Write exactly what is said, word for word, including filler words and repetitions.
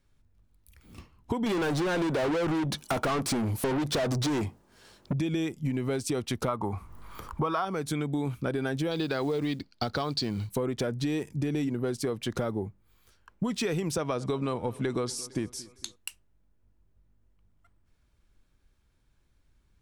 Who be the Nigerian leader wey read accounting for Richard J. Dele University of Chicago? Bola Ahmed Tinubu na the Nigerian leader wey read accounting for Richard J. Dele University of Chicago, which year him serve as governor of Lagos State.